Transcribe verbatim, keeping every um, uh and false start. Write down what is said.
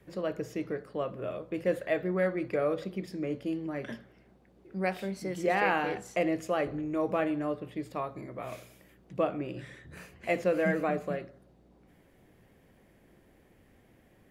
to like a secret club though, because everywhere we go, she keeps making like references. Yeah, to and it's like nobody knows what she's talking about, but me, and so everybody's like.